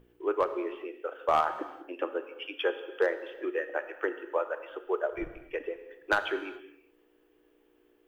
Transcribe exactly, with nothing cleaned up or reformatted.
with what we've seen thus far in terms of the teachers preparing the students and the principals and the support that we've been getting. Naturally,